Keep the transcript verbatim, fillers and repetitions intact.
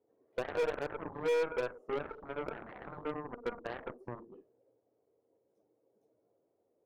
Daher hätten wir das sehr schnelle Handeln mit den Banken